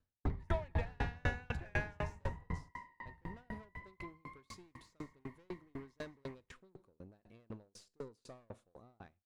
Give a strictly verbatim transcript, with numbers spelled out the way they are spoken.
perceived something vaguely resembling a twinkle in that animal's still sorrowful eye.